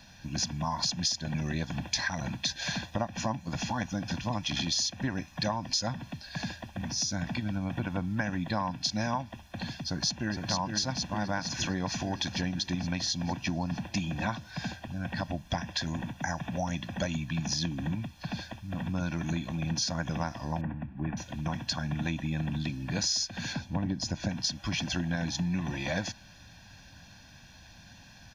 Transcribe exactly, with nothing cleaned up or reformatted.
He was Mister Nureyevan Talent, but up front with a five-length advantage is Spirit Dancer. It's uh, giving them a bit of a merry dance now. So it's Spirit so Dancer Spirit, by about three or four to James Dean, Mason Module and Dina. Then a couple back to out wide Baby Zoom. Murder Elite on the inside of that, along with Nighttime Lady and Lingus. One against the fence and pushing through now is Nureyev.